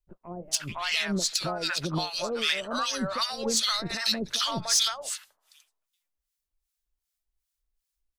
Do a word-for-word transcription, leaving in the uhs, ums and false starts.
I am, I am still in that coma I made earlier. I'm almost starting to call myself.